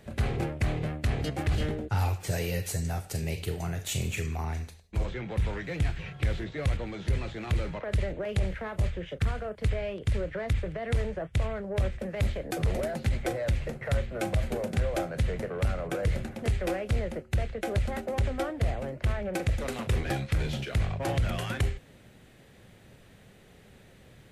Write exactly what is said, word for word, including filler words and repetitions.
I'll tell you, it's enough to make you want to change your mind. Puertorriqueña que asistió a la Convención Nacional del President Reagan traveled to Chicago today to address the Veterans of Foreign Wars Convention. In the West, you could have Kit Carson and Buffalo Bill on the ticket, Ronald Reagan. Mister Reagan is expected to attack Walter Mondale and tie him to the... I'm not the man for this job. Oh, no, I'm...